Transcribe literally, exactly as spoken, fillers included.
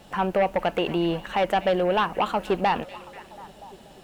ทำตัวปกติดีใครจะไปรู้ล่ะว่าเขาคิดแบบ